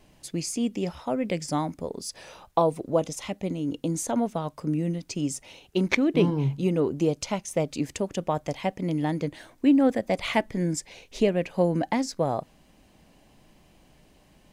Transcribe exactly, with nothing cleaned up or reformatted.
We see the horrid examples of what is happening in some of our communities, including, mm. you know, the attacks that you've talked about that happen in London. We know that that happens here at home as well.